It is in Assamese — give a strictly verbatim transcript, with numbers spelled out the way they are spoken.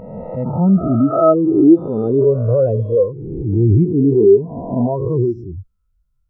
এখন সুবিশাল এই প্ৰণালীবদ্ধ ৰাজ্য গঢ়ি তুলিবলৈ সমৰ্থ হৈছিল।